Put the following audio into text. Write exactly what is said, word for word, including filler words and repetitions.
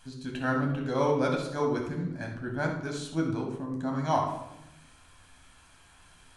is determined to go, let us go with him and prevent this swindle from coming off.